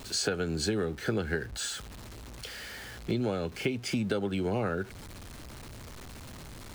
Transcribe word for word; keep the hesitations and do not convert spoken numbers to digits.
seven zero kilohertz. Meanwhile, K T W R